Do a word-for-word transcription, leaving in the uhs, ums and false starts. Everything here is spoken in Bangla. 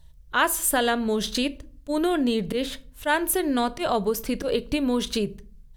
আস সালাম মসজিদ পুনর্নির্দেশ ফ্রান্সের নঁতে অবস্থিত একটি মসজিদ।